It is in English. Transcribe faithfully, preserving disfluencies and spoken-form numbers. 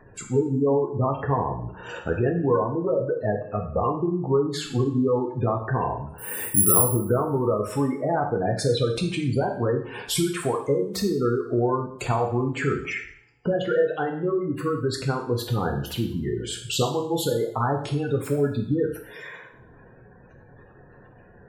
radio dot com. Again, we're on the web at abounding grace radio dot com. You can also download our free app and access our teachings that way. Search for Ed Taylor or Calvary Church. Pastor Ed, I know you've heard this countless times through the years. Someone will say, I can't afford to give.